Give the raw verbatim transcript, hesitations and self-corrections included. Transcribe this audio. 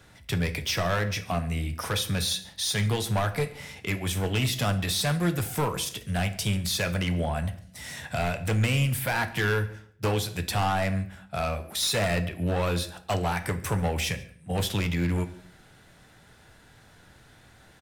to make a charge on the Christmas singles market. It was released on December the first, nineteen seventy-one. Uh, the main factor those at the time uh, said was a lack of promotion, mostly due to